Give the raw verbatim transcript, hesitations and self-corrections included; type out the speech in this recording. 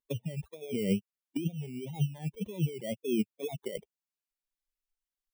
It's employers, even when you have multiple leaders elected.